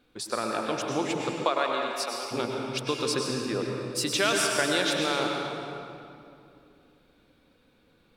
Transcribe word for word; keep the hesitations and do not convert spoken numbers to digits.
стороны, о том, что, в общем-то, пора мириться, нужно что-то с этим сделать. Сейчас, конечно,